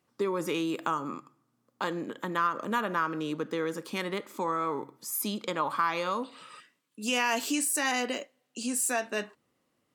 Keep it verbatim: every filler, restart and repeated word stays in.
there was a, um, a, a nom- not a nominee, but there was a candidate for a seat in Ohio. Yeah, he said, he said that